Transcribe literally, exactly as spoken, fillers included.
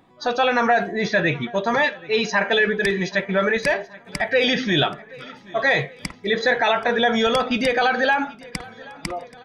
So চলেন আমরা জিনিসটা দেখি। প্রথমে এই সার্কেলের ভিতরে এই জিনিসটা কিভাবে নিছে, একটা ইলিপস নিলাম। ওকে, ইলিপসের কালারটা দিলাম ইয়েলো, কি দিয়ে কালার দিলাম?